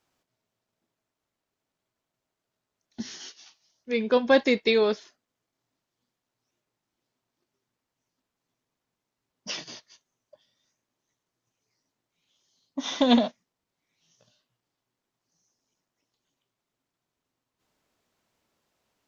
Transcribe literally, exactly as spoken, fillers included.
Bien competitivos.